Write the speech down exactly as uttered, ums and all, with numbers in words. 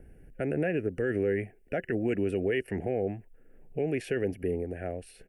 On the night of the burglary, Doctor Wood was away from home, only servants being in the house.